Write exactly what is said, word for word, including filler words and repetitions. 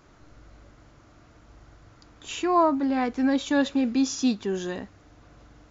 че блядь ты начнешь меня бесить уже